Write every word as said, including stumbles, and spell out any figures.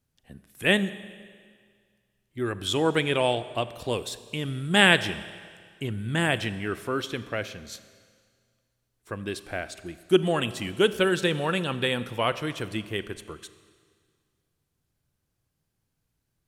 And then you're absorbing it all up close. Imagine, imagine your first impressions from this past week. Good morning to you. Good Thursday morning. I'm Dejan Kovacevic of D K Pittsburgh.